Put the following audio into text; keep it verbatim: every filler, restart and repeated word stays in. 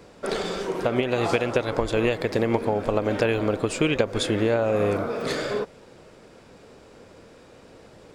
También las diferentes responsabilidades que tenemos como parlamentarios del Mercosur y la posibilidad de